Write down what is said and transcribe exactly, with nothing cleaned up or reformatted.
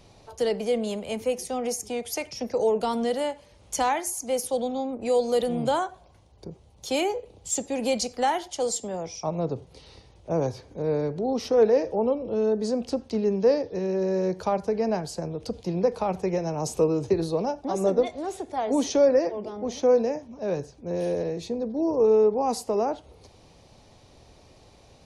yaptırabilir miyim? Enfeksiyon riski yüksek çünkü organları ters ve solunum yollarında hmm. ki süpürgecikler çalışmıyor. Anladım. Evet, e, bu şöyle, onun e, bizim tıp dilinde e, Kartagener sendromu, tıp dilinde Kartagener hastalığı deriz ona. Nasıl, anladım. Ne, nasıl ters? Bu şöyle, organları? bu şöyle, evet. E, şimdi bu e, bu hastalar